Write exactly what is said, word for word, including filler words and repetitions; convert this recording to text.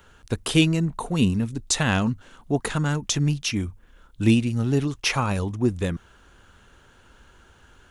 The king and queen of the town will come out to meet you, leading a little child with them.